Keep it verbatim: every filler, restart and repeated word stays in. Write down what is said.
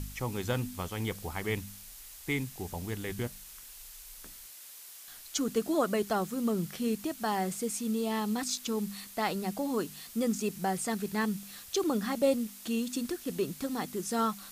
cho người dân và doanh nghiệp của hai bên. Tin của phóng viên Lê Tuyết. Chủ tịch Quốc hội bày tỏ vui mừng khi tiếp bà Cecilia Malmström tại nhà Quốc hội nhân dịp bà sang Việt Nam, chúc mừng hai bên ký chính thức Hiệp định Thương mại Tự do